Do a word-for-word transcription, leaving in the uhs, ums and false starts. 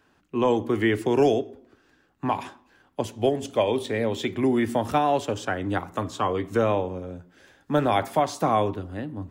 lopen weer voorop. Maar als bondscoach, hè, als ik Louis van Gaal zou zijn, ja, dan zou ik wel uh, mijn hart vasthouden. Hè, want